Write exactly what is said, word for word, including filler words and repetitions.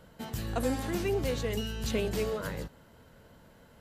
of improving vision, changing lives.